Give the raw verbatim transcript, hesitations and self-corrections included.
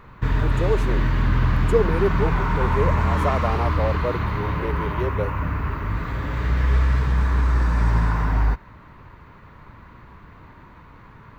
پرجوش ہوں جو میرے دو کتوں کے آزادانہ طور پر گھومنے کے لیے بہت